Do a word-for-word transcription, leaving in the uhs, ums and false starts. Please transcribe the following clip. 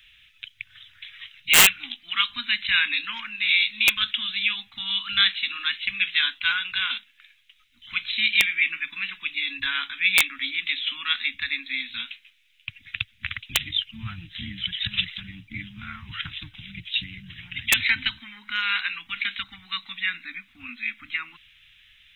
yego urakoze cyane none nimba tuzi yuko nta kintu na kimwe byatanga kuki ibi bintu bikomeje kugenda bihindura iyindi sura itari nziza isura nziza cyangwa itari nziza ushatse kuvuga iki icyo nshatse kuvuga ni uko nshatse kuvuga ko byanze bikunze kugira ngo